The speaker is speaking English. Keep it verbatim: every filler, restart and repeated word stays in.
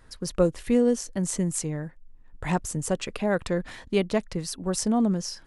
was both fearless and sincere. Perhaps in such a character, the adjectives were synonymous.